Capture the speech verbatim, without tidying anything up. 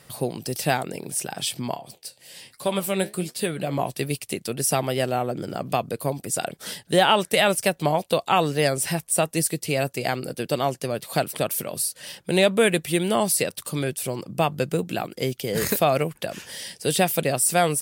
till träning slash mat. Kommer från en kultur där mat är viktigt, och detsamma gäller alla mina babbekompisar. Vi har alltid älskat mat och aldrig ens hetsat diskuterat det ämnet, utan alltid varit självklart för oss. Men när jag började på gymnasiet, kom ut från babbebubblan, a k a förorten, så träffade jag svenska